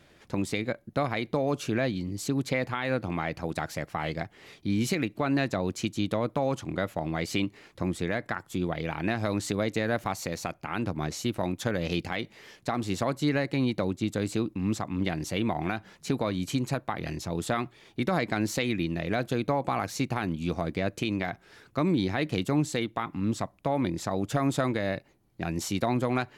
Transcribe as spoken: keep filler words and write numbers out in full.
同時都喺多處咧燃燒車胎啦，同埋投擲石塊嘅。而以色列軍咧就設置咗多重嘅防衛線，同時咧隔住圍欄咧向示威者咧發射實彈同埋施放催淚氣體。暫時所知咧，經已導致最少五十五人死亡啦，超過二千七百人受傷，亦都係近四年嚟咧最多巴勒斯坦人遇害嘅一天嘅。咁而喺其中四百五十多名受槍傷嘅人士當中咧，